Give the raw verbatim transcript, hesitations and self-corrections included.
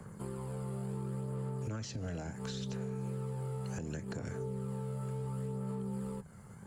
Nice and relaxed, and let go.